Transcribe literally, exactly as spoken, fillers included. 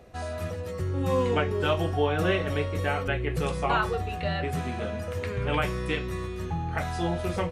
Ooh. Like double boil it and make it down, make it so soft. That would be good. This would be good. Mm. And like dip pretzels or something.